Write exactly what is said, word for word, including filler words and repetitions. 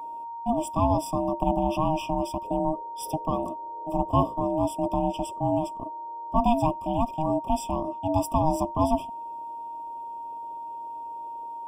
и уставился на приближающегося к нему Степана. В руках он нес металлическую миску. Подойдя к клетке, он присел и достал из-за пазухи